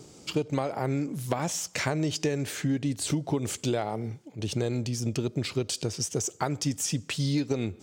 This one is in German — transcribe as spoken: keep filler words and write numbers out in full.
Schritt mal an, was kann ich denn für die Zukunft lernen? Und ich nenne diesen dritten Schritt, das ist das Antizipieren.